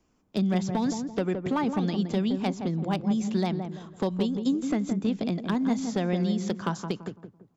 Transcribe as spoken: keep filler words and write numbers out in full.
In response, the reply from the eatery has been widely slammed for being insensitive and unnecessarily sarcastic.